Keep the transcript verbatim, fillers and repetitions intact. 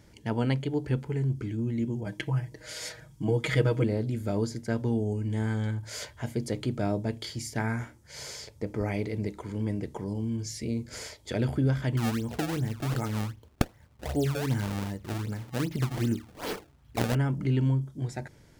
La bona ke bo purple and blue le bo what what. Mo ke ge ba bolela di-vows tsa bona, ha fetsa ke bao ba kissa the bride and the groom and the grooms. Jwale go iwa ga dinameng go monate jwang, go monate. Bona ke dikolo, le bona le le mo saka